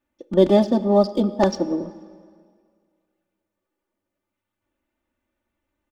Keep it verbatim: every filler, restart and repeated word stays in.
The desert was impassable.